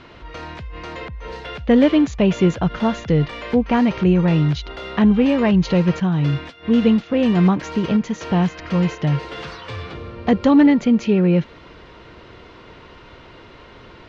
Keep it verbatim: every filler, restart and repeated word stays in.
The living spaces are clustered, organically arranged, and rearranged over time, weaving freeing amongst the interspersed cloister. A dominant interior